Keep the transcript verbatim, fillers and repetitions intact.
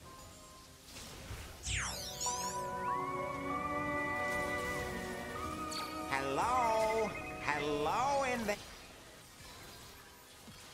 Hello? Hello in there?